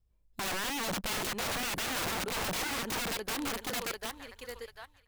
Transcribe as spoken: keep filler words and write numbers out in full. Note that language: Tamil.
ஆனால் அது இருக்கிறது.